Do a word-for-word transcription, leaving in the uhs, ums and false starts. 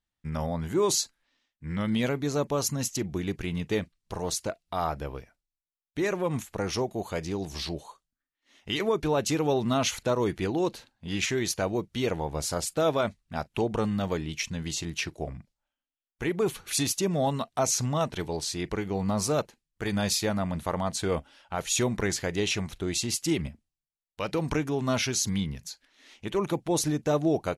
Но он вез, но меры безопасности были приняты просто адовые. Первым в прыжок уходил Вжух. Его пилотировал наш второй пилот, еще из того первого состава, отобранного лично Весельчаком. Прибыв в систему, он осматривался и прыгал назад, принося нам информацию о всем происходящем в той системе. Потом прыгал наш эсминец. И только после того, как